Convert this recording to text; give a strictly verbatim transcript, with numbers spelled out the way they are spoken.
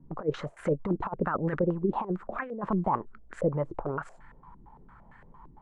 Gracious sake, don't talk about liberty. We have quite enough of that, said Miss Pross.